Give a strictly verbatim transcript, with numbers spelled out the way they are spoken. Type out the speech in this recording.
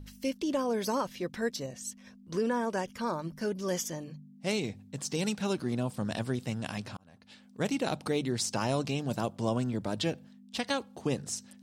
fifty dollars off your purchase. Blue Nile dot com, code LISTEN. Hey, it's Danny Pellegrino from Everything Iconic. Ready to upgrade your style game without blowing your budget? Check out Quince.